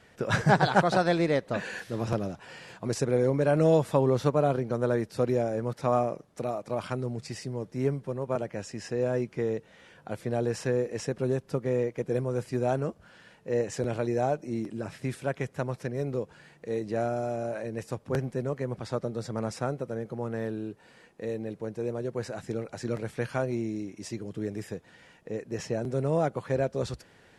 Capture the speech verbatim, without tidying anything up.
Las cosas del directo. No pasa nada. Hombre, se prevé un verano fabuloso para Rincón de la Victoria. Hemos estado tra- trabajando muchísimo tiempo, ¿no?, para que así sea y que al final ese, ese proyecto que, que tenemos de Ciudadanos eh, sea una realidad, y las cifras que estamos teniendo eh, ya en estos puentes, ¿no?, que hemos pasado tanto en Semana Santa también como en el, en el Puente de Mayo, pues así lo, así lo reflejan y, y sí, como tú bien dices, eh, deseándonos acoger a todos esos...